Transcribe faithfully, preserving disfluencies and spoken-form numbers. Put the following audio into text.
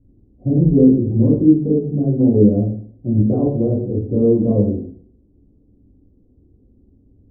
Hens Road is northeast of Magnolia and southwest of Doe Gully.